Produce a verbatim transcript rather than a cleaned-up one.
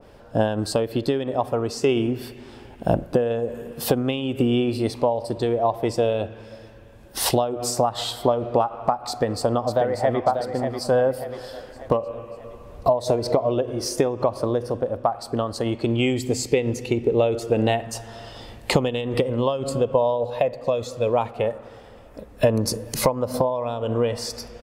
Um, so if you're doing it off a receive, uh, the for me the easiest ball to do it off is a float slash float black backspin. So not a very heavy backspin serve, but also it's got a it's still got a little bit of backspin on, so you can use the spin to keep it low to the net, coming in, getting low to the ball, head close to the racket, and from the forearm and wrist